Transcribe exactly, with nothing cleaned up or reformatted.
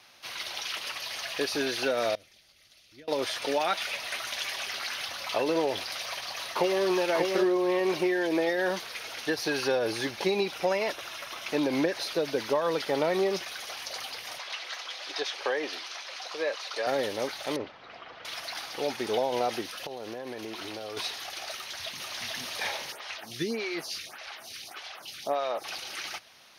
This is uh, yellow squash. A little corn that I threw in here and there. This is a zucchini plant in the midst of the garlic and onion. Just crazy. Look at that sky. And I mean, it won't be long I'll be pulling them and eating those. These, uh,